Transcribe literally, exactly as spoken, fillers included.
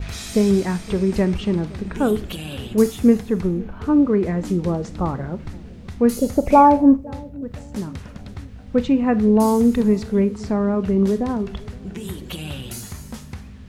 saying after redemption of the coat, which Mister Booth, hungry as he was, thought of, was to supply himself with snuff, which he had long to his great sorrow been without.